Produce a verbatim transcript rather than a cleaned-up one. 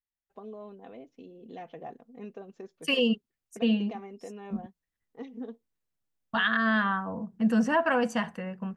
pongo una vez y la regalo. Entonces, pues es Sí, sí. prácticamente nueva. Wow. Entonces aprovechaste de comprar.